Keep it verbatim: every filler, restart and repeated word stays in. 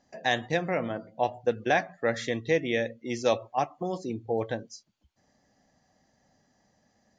And temperament of the Black Russian Terrier is of utmost importance.